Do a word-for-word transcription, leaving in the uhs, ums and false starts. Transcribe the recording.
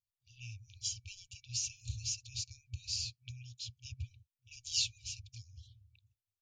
La municipalité de Sarres et de Campos, dont l'équipe dépend, l'addition à septembre.